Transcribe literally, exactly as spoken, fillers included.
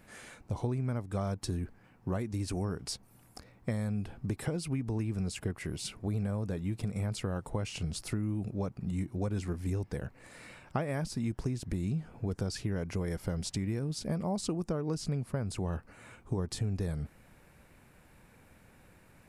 the holy man of God to write these words. And because we believe in the scriptures, we know that you can answer our questions through what you what is revealed there. I ask that you please be with us here at Joy F M Studios, and also with our listening friends who are who are tuned in.